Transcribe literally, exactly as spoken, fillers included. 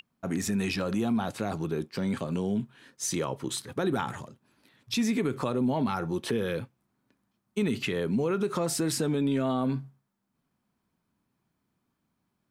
تبعیض نژادی هم مطرح بوده چون این خانم سیاه‌پوسته. ولی به هر حال چیزی که به کار ما مربوطه اینه که مورد کاستر سمنیا هم